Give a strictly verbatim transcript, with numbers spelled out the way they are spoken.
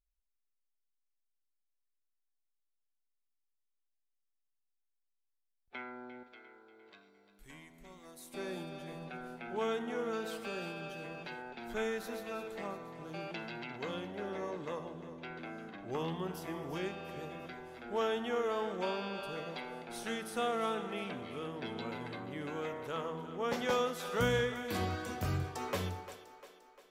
People are stranging when you're a stranger. Faces look ugly when you're alone. Women seem wicked when you're unwanted. Streets are uneven when you are down. When you're strange,